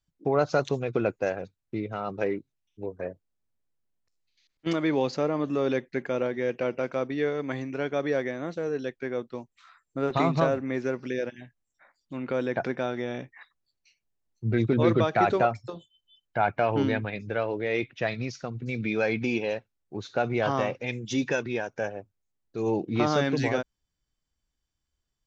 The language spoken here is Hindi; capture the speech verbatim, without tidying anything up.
थोड़ा सा तो मेरे को लगता है कि हाँ भाई वो है। हम्म, अभी बहुत सारा मतलब इलेक्ट्रिक कार आ गया है, टाटा का भी है, महिंद्रा का भी आ गया है ना शायद इलेक्ट्रिक अब तो। मतलब हाँ तीन हाँ। चार मेजर प्लेयर हैं, उनका टा, इलेक्ट्रिक आ गया है। बिल्कुल और बिल्कुल। बाकी तो टाटा मतलब। टाटा हो गया, हम्म। महिंद्रा हो गया, एक Chinese company B Y D है, उसका भी आता है, हाँ एम जी का भी आता है। तो ये हाँ हाँ सब तो एम जी का। बहुत